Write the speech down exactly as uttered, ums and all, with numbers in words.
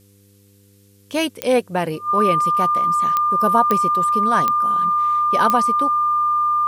Kate Ekberg ojensi kätensä, joka vapisi tuskin lainkaan, ja avasi tukkaa.